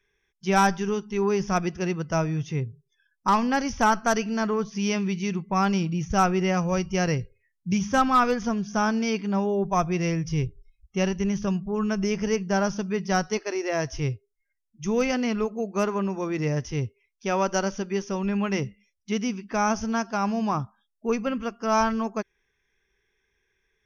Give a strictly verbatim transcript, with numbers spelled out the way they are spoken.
જે આજરોજ તેઓએ સાબિત કરી બતાવ્યું છે। આવનારી સાત તારીખના રોજ સીએમ વિજય રૂપાણી ડીસા આવી રહ્યા હોય ત્યારે ડીસામાં આવેલ સ્મશાનને એક નવો ઓપ આપી રહેલ છે, ત્યારે તેની સંપૂર્ણ દેખરેખ ધારાસભ્ય જાતે કરી રહ્યા છે। જોઈ અને લોકો ગર્વ અનુભવી રહ્યા છે કે આવા ધારાસભ્ય સૌને મળે, જેથી વિકાસના કામોમાં કોઈ પણ પ્રકારનો